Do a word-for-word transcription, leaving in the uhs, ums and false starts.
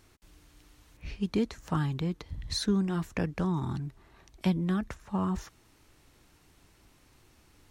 He did find it soon after dawn, and not far from